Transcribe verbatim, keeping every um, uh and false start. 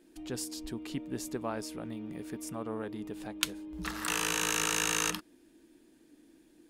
just to keep this device running if it's not already defective.